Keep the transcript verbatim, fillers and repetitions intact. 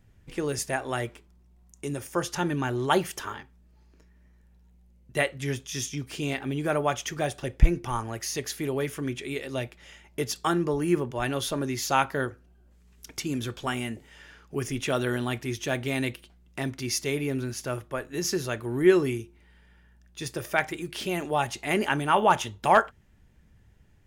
ridiculous that, like, in the first time in my lifetime, that just, just you can't, I mean, you got to watch two guys play ping pong, like, six feet away from each other. Like, it's unbelievable. I know some of these soccer teams are playing with each other in, like, these gigantic empty stadiums and stuff, but this is, like, really just the fact that you can't watch any, I mean, I'll watch a dart